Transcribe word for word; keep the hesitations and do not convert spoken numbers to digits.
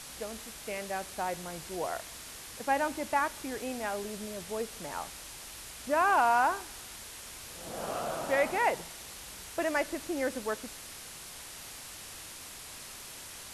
don't just stand outside my door. If I don't get back to your email, leave me a voicemail. Duh. Very good. But in my fifteen years of work